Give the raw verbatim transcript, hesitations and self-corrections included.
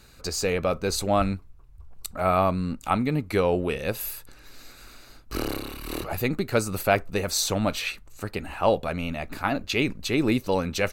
to say about this one. Um, I'm going to go with, I think because of the fact that they have so much freaking help. I mean, at kind of Jay, Jay Lethal and Jeff